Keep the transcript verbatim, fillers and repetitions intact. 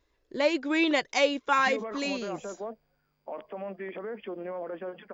Lay Green at A five, please. অর্থমন্ত্রী হিসেবে চন্দ্রিমা ভট্টাচার্য